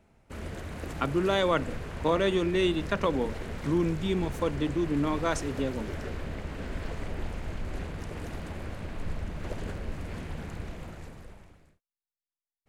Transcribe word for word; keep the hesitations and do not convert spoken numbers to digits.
Abdoulaye Wade hoorejo leydi Tatoɓo lundimo fodde duuɓi nogas e jeegom.